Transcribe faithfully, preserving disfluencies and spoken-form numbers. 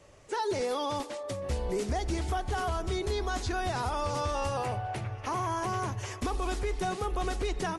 Leo nimejipata waamini macho yao. Ah, mambo mepita, mambo mepita.